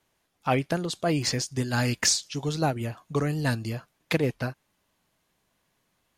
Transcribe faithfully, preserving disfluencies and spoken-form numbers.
Habita en los países de la ex Yugoslavia, Groenlandia, Creta.